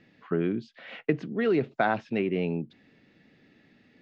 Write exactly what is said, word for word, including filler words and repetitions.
cruise. It's really a fascinating